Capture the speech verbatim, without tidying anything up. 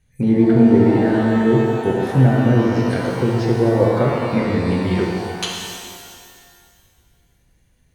n'ebitundu ebiriraanayo okufuna amazzi agakozesebwa awaka ne mu nnimiro.